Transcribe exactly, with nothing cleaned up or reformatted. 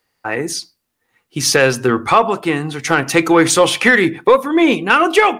He says the Republicans are trying to take away Social Security. Vote for me. Not a joke.